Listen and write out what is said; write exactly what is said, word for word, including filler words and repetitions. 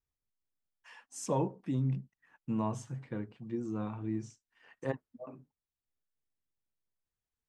Só o ping. Nossa, cara, que bizarro isso. É,